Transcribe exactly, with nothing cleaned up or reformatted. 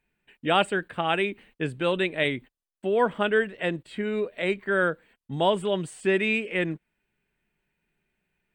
Yasser Qadi is building a four hundred two acre Muslim city in